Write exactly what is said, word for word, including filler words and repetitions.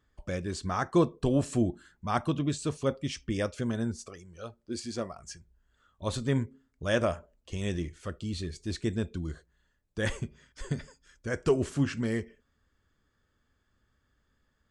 Beides. Marco, Tofu. Marco, du bist sofort gesperrt für meinen Stream, ja? Das ist ein Wahnsinn. Außerdem, leider, Kennedy, vergiss es, das geht nicht durch. Der, der Tofu-Schmäh